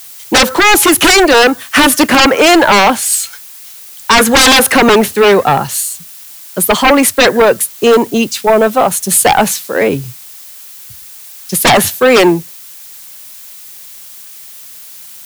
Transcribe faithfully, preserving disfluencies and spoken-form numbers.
Now, of course, his kingdom has to come in us as well as coming through us, as the Holy Spirit works in each one of us to set us free, to set us free and